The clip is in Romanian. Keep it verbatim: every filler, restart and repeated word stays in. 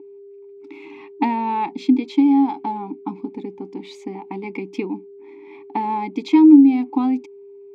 Uh, și de ce uh, am hotărât totuși să aleg I T-ul? Uh, de ce anume Quality